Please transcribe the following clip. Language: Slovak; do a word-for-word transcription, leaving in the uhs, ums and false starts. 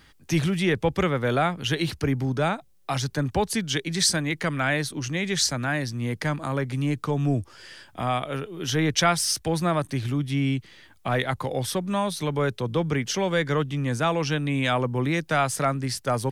tých ľudí je poprvé veľa, že ich pribúda a že ten pocit, že ideš sa niekam najesť, už nejdeš sa najesť niekam, ale k niekomu. A že je čas spoznávať tých ľudí aj ako osobnosť, lebo je to dobrý človek, rodinne založený, alebo lieta, srandista,